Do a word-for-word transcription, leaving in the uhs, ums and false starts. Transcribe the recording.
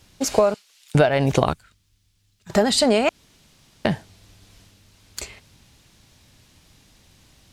Skôr. Verejný tlak. A ten ešte nie je?